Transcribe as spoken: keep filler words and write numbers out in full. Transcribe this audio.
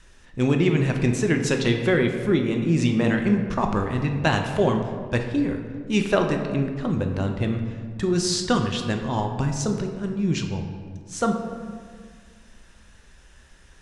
and would even have considered such a very free and easy manner improper and in bad form, but here he felt it incumbent on him to astonish them all by something unusual, some